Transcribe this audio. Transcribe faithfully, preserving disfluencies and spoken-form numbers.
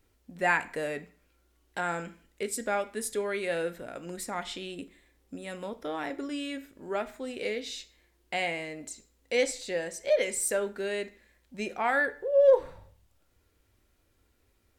that good. Um, it's about the story of uh, Musashi Miyamoto, I believe, roughly-ish, and it's just, it is so good. The art, woo!